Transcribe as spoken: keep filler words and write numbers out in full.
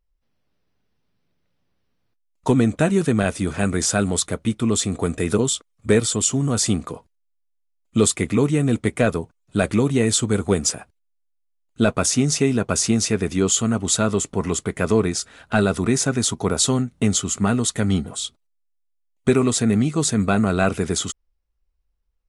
Comentario de Matthew Henry. Salmos capítulo cincuenta y dos, versos uno a cinco. Los que glorian en el pecado, la gloria es su vergüenza. La paciencia y la paciencia de Dios son abusados por los pecadores, a la dureza de su corazón en sus malos caminos. Pero los enemigos en vano alarde de sus